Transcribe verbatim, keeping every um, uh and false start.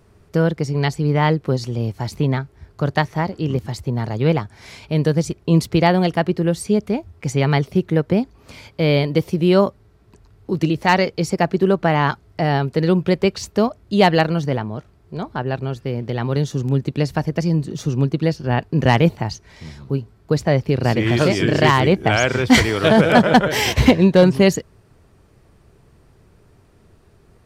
que es Ignasi Vidal, pues le fascina Cortázar y le fascina Rayuela. Entonces, inspirado en el capítulo siete, que se llama El Cíclope, eh, decidió utilizar ese capítulo para eh, tener un pretexto y hablarnos del amor, ¿no? Hablarnos de, del amor en sus múltiples facetas y en sus múltiples ra- rarezas. Uy, cuesta decir rarezas, sí, ¿eh? Sí, sí, rarezas. Sí, la R es peligrosa. Entonces...